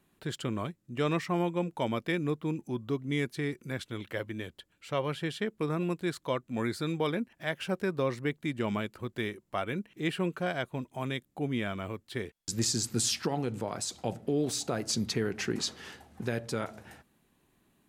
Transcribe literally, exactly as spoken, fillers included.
যথেষ্ট নয়, জনসমাগম কমাতে নতুন উদ্যোগ নিয়েছে ন্যাশনাল ক্যাবিনেট। সভা শেষে প্রধানমন্ত্রী স্কট মরিসন বলেন, একসাথে দশ ব্যক্তি জমায়েত হতে পারেন, এ সংখ্যা এখন অনেক কমিয়ে আনা হচ্ছে। This is the strong advice of all states and territories that uh,